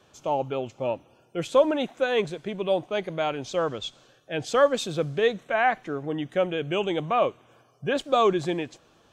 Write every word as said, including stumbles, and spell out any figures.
install a bilge pump. There's so many things that people don't think about in service. And service is a big factor when you come to building a boat. This boat is in its